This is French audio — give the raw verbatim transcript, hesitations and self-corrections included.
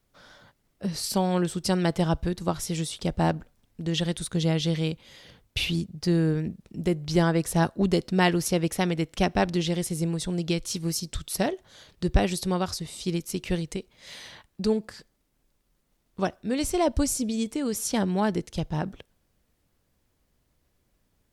sans le soutien de ma thérapeute, voir si je suis capable de gérer tout ce que j'ai à gérer, puis de, d'être bien avec ça ou d'être mal aussi avec ça, mais d'être capable de gérer ses émotions négatives aussi toute seule, de pas justement avoir ce filet de sécurité. Donc voilà, me laisser la possibilité aussi à moi d'être capable